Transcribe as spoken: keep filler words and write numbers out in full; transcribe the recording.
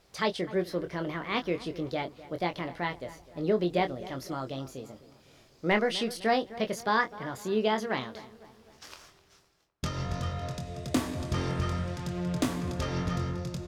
tight your groups will become and how accurate you can get with that kind of practice, and you'll be deadly come small game season. Remember, shoot straight, pick a spot, and I'll see you guys around.